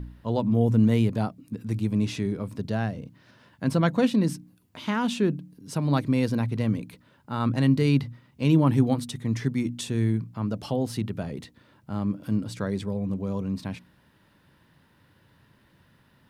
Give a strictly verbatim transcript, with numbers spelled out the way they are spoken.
a lot more than me about the given issue of the day. And so my question is, how should someone like me as an academic, um, and indeed anyone who wants to contribute to um, the policy debate um, and Australia's role in the world and international